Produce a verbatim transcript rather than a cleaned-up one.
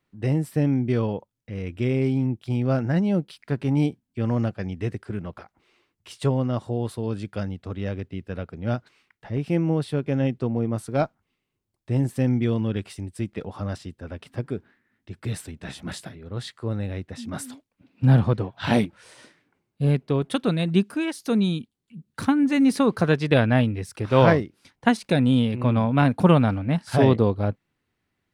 伝染病、えー原因菌は何をきっかけに世の中に出てくるのか、貴重な放送時間に取り上げていただくには大変申し訳ないと思いますが、伝染病の歴史についてお話しいただきたくリクエストいたしました。よろしくお願いいたしますと。なるほど。はい。えっ、とちょっとねリクエストに完全に沿う形ではないんですけど、はい。確かにこの、うん。まあ、コロナのねはい。騒動があっ